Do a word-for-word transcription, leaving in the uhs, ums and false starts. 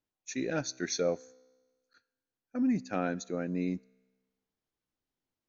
She asked herself, "How many times do I need